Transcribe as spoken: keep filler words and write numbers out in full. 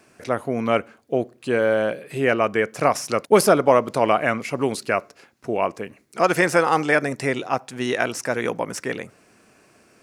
deklarationer och eh, hela det trasslet och istället bara betala en schablonskatt på allting. Ja, det finns en anledning till att vi älskar att jobba med skilling.